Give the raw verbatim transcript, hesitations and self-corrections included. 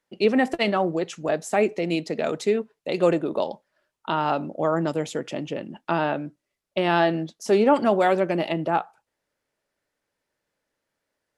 even if they know which website they need to go to, they go to Google um, or another search engine. Um, and so you don't know where they're going to end up.